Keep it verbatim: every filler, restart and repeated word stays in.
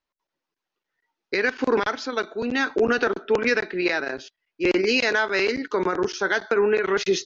Era formar-se a la cuina una tertúlia de criades, i allí anava ell com arrossegat per una irresistible